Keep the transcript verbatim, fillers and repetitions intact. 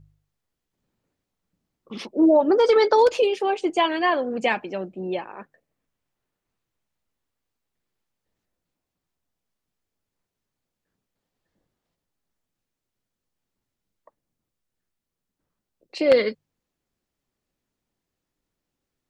我们在这边都听说是加拿大的物价比较低呀。这